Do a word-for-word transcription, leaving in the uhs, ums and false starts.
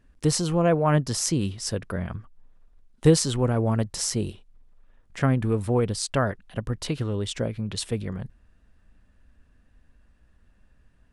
"This is what I wanted to see," said Graham. "This is what I wanted to see," trying to avoid a start at a particularly striking disfigurement.